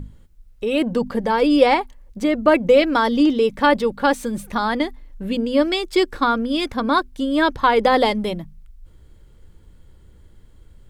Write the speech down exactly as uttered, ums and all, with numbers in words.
एह् दुखदाई ऐ जे बड्डे माली लेखा जोखा संस्थान विनियमें च खामियें थमां कि'यां फायदा लैंदे न।